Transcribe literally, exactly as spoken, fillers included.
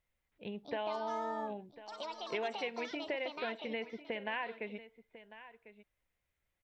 Então, Então, eu achei eu muito achei muito interessante nesse interessante nesse cenário que a gente, cenário que a gente